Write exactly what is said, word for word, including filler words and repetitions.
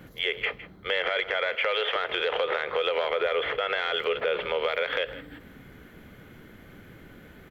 یک محور کرچالوس محدود خزنکل واقع در استان البرز از مورخه